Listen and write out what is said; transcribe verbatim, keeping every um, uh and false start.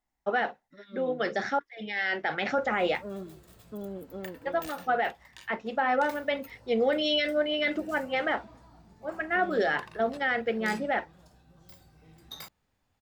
เขาแบบอืดูเหมือนจะมเข้าใจงานแต่ไม่เข้าใจอ่ะอืมอืมอืมก็ต้องอืมมาคอยแบบอธิบายว่ามันเป็นอย่างงู้นงี้งั้นงู้นงี้งั้นทุกวันเนี้ยแบบโอ๊ยมันน่าอืมเบื่อแล้วงานเป็นอืมงานที่แบบ